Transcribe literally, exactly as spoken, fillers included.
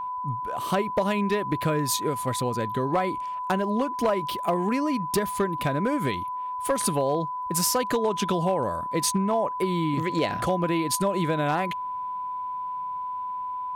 hype behind it because, first of all, it's Edgar Wright, and it looked like a really different kind of movie. First of all, it's a psychological horror. It's not a yeah. comedy. It's not even an act.